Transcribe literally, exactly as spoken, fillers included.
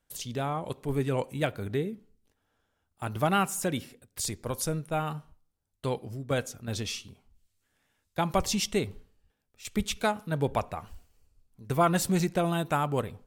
střídá odpovědělo jak kdy a dvanáct celá tři procenta to vůbec neřeší. Kam patříš ty? Špička nebo pata? Dva nesmiřitelné tábory.